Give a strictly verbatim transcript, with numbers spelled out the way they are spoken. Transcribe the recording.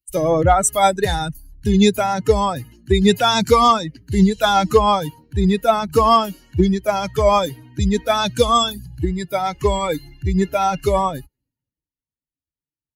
Сто раз подряд. Ты не такой, ты не такой, ты не такой, ты не такой, ты не такой, ты не такой, ты не такой, ты не такой.